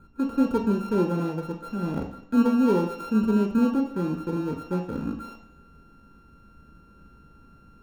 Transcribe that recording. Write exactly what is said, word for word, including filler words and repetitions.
He treated me so when I was a child, and the years seemed to make no difference in his reverence.